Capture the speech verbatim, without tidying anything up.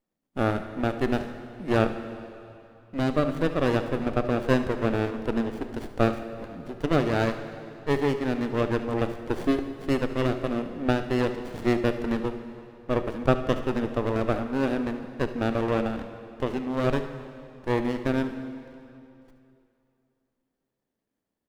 ää, mä, siinä, ja mä en vaan sen verran jaksa, että mä tapaan sen kokonaan, mutta niin sitten se taas, sitten vaan jäi. Ei se ikinä niin oikein mulle sitten si, siitä palentanut. Mä en tiedä siitä, että niin kuin, mä rupesin katsoa sitä niin tavallaan vähän myöhemmin, että mä en ollut enää tosi nuori, teini-ikäinen.